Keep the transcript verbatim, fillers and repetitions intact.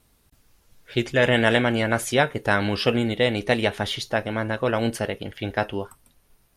Hitlerren Alemania naziak eta Mussoliniren Italia faxistak emandako laguntzarekin finkatua.